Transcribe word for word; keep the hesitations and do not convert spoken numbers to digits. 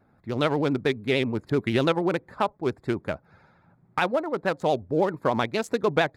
You'll never win the big game with Tuukka. You'll never win a cup with Tuukka. I wonder what that's all born from. I guess they go back